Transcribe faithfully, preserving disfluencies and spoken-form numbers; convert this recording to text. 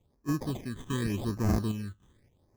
interesting stories regarding